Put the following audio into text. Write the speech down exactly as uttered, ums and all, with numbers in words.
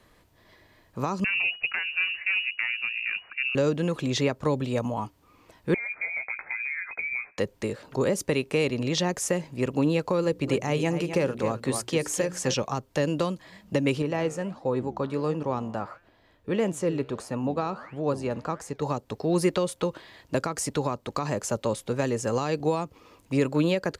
Vahn löytynyt lisää probleemoja. Kun Esperikeerin lisäksi virguniekoille piti äijänkin kertoa kyskiekseksi se attendon de mehiläisen hoivukodiloin Ruandah. Ylen selityksen mukaan vuosien kaksituhattakuusitoista ja kaksituhattakahdeksantoista välisen laigua virguniekat